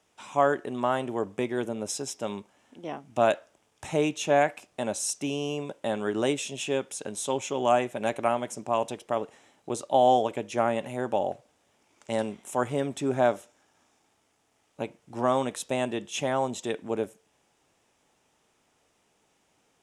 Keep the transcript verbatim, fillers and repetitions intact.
heart and mind were bigger than the system. Yeah. But paycheck and esteem and relationships and social life and economics and politics probably was all like a giant hairball. And for him to have like grown, expanded, challenged it would have